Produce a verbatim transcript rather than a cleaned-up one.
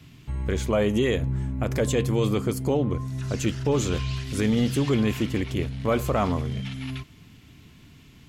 Пришла идея откачать воздух из колбы, а чуть позже заменить угольные фитильки вольфрамовыми.